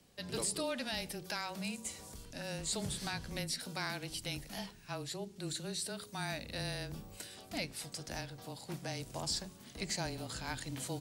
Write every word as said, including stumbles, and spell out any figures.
Dat stoorde mij totaal niet. Uh, soms maken mensen gebaren dat je denkt, eh, hou eens op, doe eens rustig. Maar uh, nee, ik vond het eigenlijk wel goed bij je passen. Ik zou je wel graag in de volgende